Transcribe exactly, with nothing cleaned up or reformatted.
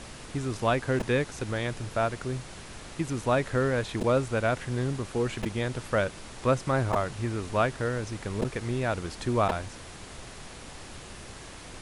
He's as like her, Dick, said my aunt emphatically. He's as like her as she was that afternoon before she began to fret. Bless my heart, he's as like her as he can look at me out of his two eyes.